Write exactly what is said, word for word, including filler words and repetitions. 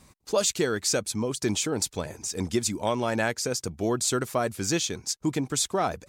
PlushCare accepts most insurance plans and gives you online access to board-certified physicians who can prescribe